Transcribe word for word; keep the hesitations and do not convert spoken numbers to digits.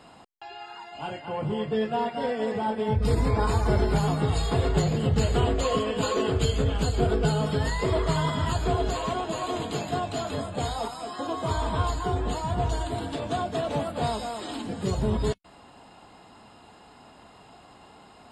अरे कोही देना के रानी कृष्णा करना, कोही देना के रानी कृष्णा करना,